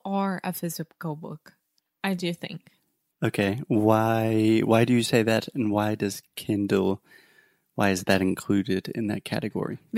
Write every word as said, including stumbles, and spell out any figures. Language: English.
or a physical book, I do think. Okay, why why do you say that, and why does Kindle, why is that included in that category?